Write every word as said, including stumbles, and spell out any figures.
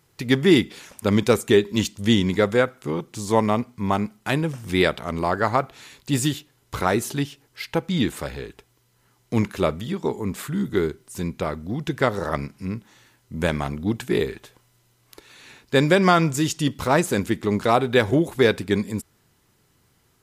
Weg, damit das Geld nicht weniger wert wird, sondern man eine Wertanlage hat, die sich preislich stabil verhält. Und Klaviere und Flügel sind da gute Garanten, wenn man gut wählt. Denn wenn man sich die Preisentwicklung gerade der hochwertigen